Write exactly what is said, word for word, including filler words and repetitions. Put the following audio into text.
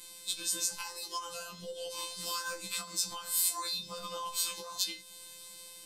Business and you want to learn more, why don't you come into my free webinar where I'll teach